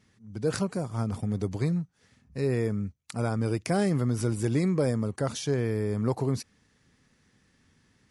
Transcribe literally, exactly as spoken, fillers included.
בדרך כלל ככה, אנחנו מדברים אה, על האמריקאים ומזלזלים בהם, על כך שהם לא קוראים...